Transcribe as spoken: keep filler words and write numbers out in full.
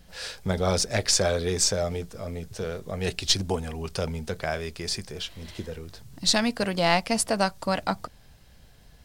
meg az Excel része, amit, amit, ami egy kicsit bonyolultabb, mint a kávékészítés, mint kiderült. És amikor ugye elkezdted, akkor, akkor